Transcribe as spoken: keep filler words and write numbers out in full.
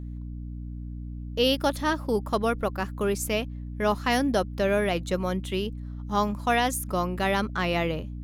এই কথা সুখবৰ প্ৰকাশ কৰিছে ৰসায়ন দপ্তৰৰ ৰাজ্যমন্ত্ৰী হংসৰাজ গংগাৰাম আয়াৰে।